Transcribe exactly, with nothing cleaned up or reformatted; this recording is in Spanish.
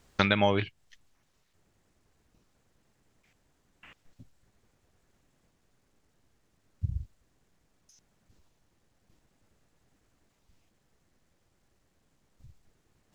de móvil.